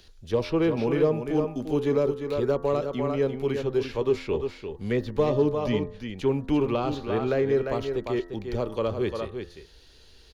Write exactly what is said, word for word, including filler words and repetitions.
যশোরের মনিরামপুর উপজেলার খেদাপাড়া ইউনিয়ন পরিষদের সদস্য মেজবাহউদ্দিন চন্টুর লাশ রেললাইনের পাশ থেকে উদ্ধার করা হয়েছে।